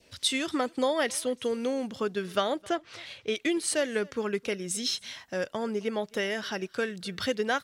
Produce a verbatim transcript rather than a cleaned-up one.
Arthur, maintenant, elles sont au nombre de vingt et une seule pour le Calaisis euh, en élémentaire à l'école du Bray-de-Nard.